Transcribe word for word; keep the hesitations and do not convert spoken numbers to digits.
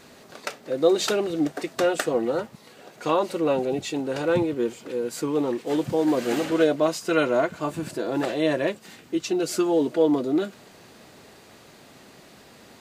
Dalışlarımız bittikten sonra counterlangın içinde herhangi bir sıvının olup olmadığını buraya bastırarak, hafif de öne eğerek içinde sıvı olup olmadığını